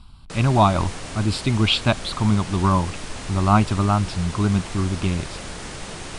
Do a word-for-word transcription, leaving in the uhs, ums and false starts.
In a while, I distinguished steps coming up the road, and the light of a lantern glimmered through the gate.